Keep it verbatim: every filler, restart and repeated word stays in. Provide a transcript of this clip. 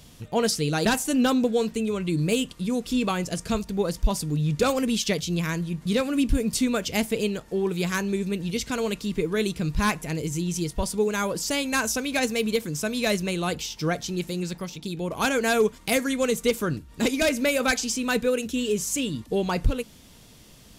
Honestly, like, that's the number one thing you want to do. Make your keybinds as comfortable as possible. You don't want to be stretching your hand. You, you don't want to be putting too much effort in all of your hand movement. You just kind of want to keep it really compact and as easy as possible. Now, saying that, some of you guys may be different. Some of you guys may like stretching your fingers across your keyboard. I don't know. Everyone is different. Now, you guys may have actually seen my building key is C, or my pulling...